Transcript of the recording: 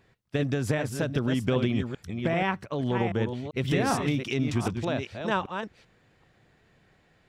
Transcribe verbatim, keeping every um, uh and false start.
then does that set the rebuilding back a little bit if they sneak into the play? Now, I'm